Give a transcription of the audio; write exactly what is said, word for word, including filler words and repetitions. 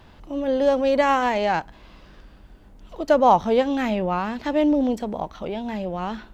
ว่ามันเลือกไม่ได้อ่ะกูจะบอกเขายังไงวะถ้าเป็นมึงมึงจะบอกเขายังไงวะ